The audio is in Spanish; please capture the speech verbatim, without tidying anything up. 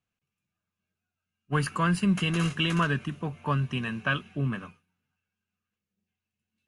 Wisconsin tiene un clima de tipo continental húmedo.